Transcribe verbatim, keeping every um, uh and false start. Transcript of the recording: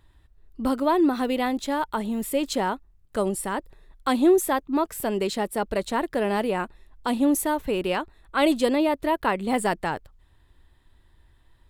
भगवान महावीरांच्या अहिंसेच्या कंसात अहिंसात्मक संदेशाचा प्रचार करणाऱ्या अहिंसा फेऱ्या आणि जनयात्रा काढल्या जातात.